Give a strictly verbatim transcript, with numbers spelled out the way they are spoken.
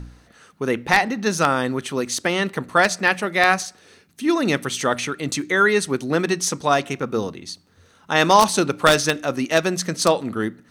with a patented design which will expand compressed natural gas fueling infrastructure into areas with limited supply capabilities. I am also the president of the Evans Consultant Group,